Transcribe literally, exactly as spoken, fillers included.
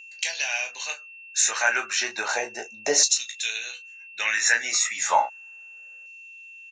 Calabre sera l'objet de raids destructeurs dans les années suivantes.